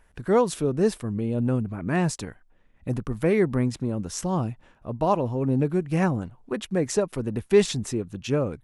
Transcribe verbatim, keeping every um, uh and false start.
The girls fill this for me unknown to my master, and the purveyor brings me on the sly a bottle holding a good gallon, which makes up for the deficiency of the jug.